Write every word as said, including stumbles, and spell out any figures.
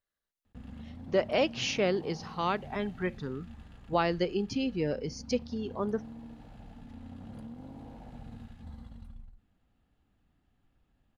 The egg shell is hard and brittle, while the interior is sticky on the